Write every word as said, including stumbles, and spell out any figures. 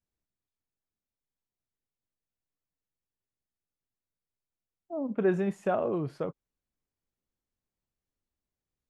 Não, presencial só.